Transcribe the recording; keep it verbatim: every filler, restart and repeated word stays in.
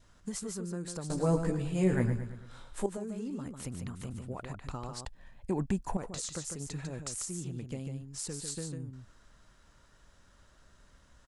This was a most unwelcome hearing, for though he might think nothing of what had passed, it would be quite distressing to her to see him again so soon.